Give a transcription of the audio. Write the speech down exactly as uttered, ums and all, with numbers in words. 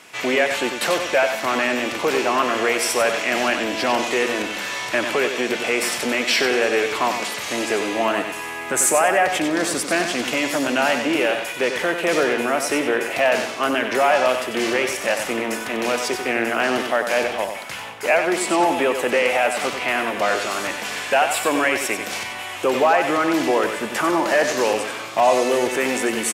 We actually took that front end and put it on a race sled and went and jumped it and, and put it through the paces to make sure that it accomplished the things that we wanted. The slide action rear suspension came from an idea that Kirk Hibbert and Russ Evert had on their drive out to do race testing in, in, West, in Island Park, Idaho. Every snowmobile today has hook handlebars on it. That's from racing. The wide running boards, the tunnel edge rolls, all the little things that you